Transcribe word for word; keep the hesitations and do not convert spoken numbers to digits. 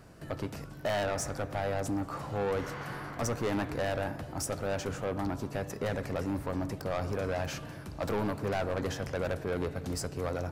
akik erre a szakra pályáznak, hogy azok jönnek erre a szakra elsősorban, akiket érdekel az informatika, a híradás, a drónok világa, vagy esetleg a repülőgépek műszaki oldala.